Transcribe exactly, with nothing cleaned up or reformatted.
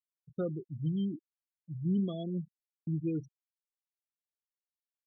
wie, wie man dieses